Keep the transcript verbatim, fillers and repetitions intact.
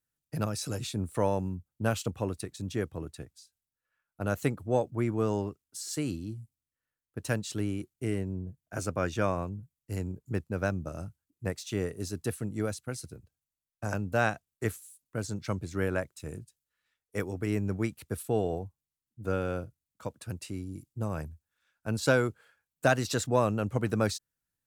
in isolation from national politics and geopolitics. And I think what we will see potentially in Azerbaijan in mid-November next year is a different U S president. And that, if President Trump is re-elected, it will be in the week before the COP twenty-nine. And so that is just one and probably the most